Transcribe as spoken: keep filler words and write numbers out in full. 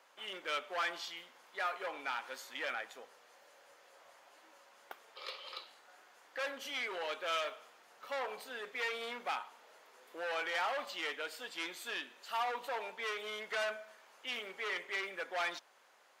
硬的关系，要用哪个实验来做？根据我的控制变音法，我了解的事情是操纵变音跟应变变音的关系。